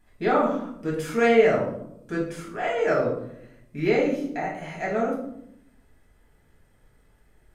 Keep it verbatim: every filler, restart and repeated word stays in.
Ja, betrayal. Betrayal. Yay. A, a lot of